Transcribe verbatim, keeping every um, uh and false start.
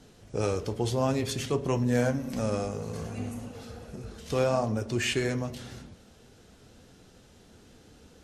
To pozvání přišlo pro mě, to já netuším.